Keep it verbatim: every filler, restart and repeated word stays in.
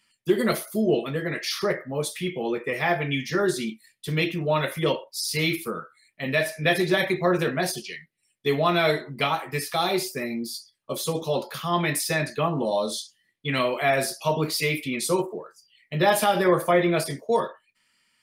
they're going to fool and they're going to trick most people like they have in New Jersey to make you want to feel safer. And that's, that's exactly part of their messaging. They want to disguise things of so-called common sense gun laws, you know, as public safety and so forth. And that's how they were fighting us in court.